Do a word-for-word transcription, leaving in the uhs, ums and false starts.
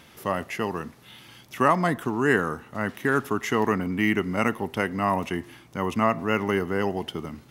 five children. Throughout my career, I have cared for children in need of medical technology that was not readily available to them.